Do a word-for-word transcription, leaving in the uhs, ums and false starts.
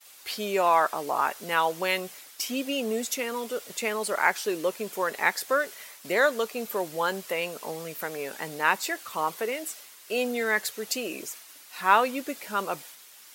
P R a lot. Now, when T V news channel, channels are actually looking for an expert, they're looking for one thing only from you, and that's your confidence in your expertise. How you become a